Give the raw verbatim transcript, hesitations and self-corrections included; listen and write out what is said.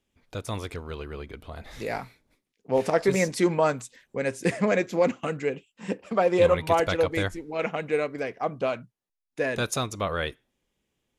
That sounds like a really, really good plan. Yeah. Well, talk to Just, me in two months when it's when it's one hundred. By the end of March, it'll be one hundred. I'll be like, I'm done. Dead. That sounds about right.